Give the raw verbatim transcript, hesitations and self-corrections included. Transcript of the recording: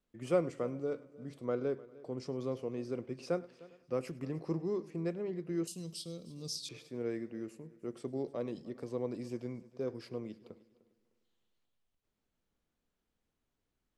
Güzelmiş. Ben de büyük ihtimalle konuşmamızdan sonra izlerim. Peki sen daha çok bilim kurgu filmlerine mi ilgi duyuyorsun yoksa nasıl çeşit filmlere ilgi duyuyorsun? Yoksa bu hani yakın zamanda izlediğinde hoşuna mı gitti?